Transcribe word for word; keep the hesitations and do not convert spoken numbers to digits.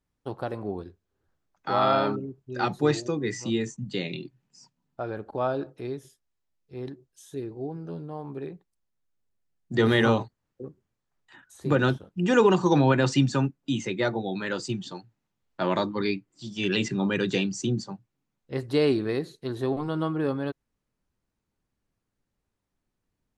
Buscar en Google. Ah, ¿Cuál es el apuesto que segundo sí nombre? es James. A ver, ¿cuál es el segundo nombre De de Homero. Homero Bueno, Simpson? yo lo conozco como Homero Simpson y se queda como Homero Simpson. La verdad, porque le dicen Homero James Simpson. Es Jay, ¿ves? El segundo nombre de Homero